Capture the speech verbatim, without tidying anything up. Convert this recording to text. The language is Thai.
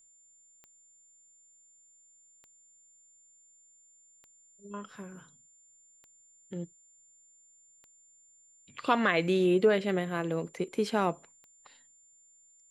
ว่าค่ะอืมความหมายดีด้วยใช่ไหมคะหรือที่ที่ชอบ